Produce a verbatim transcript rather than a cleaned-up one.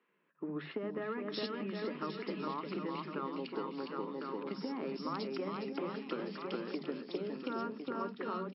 who will share their expertise to help you market and sell more books. Today, my guest expert is an author, podcast